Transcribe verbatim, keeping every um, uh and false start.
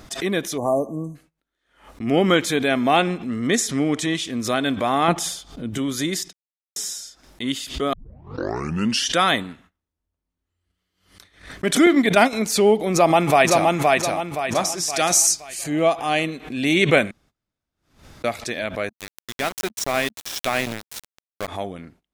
innezuhalten, murmelte der Mann missmutig in seinen Bart: »Du siehst es, ich bereue einen Stein.« Mit trüben Gedanken zog unser Mann weiter. Unser Mann weiter. Unser Mann weiter. Was ist das für ein Leben? Dachte er bei sich, die ganze Zeit Steine zu hauen.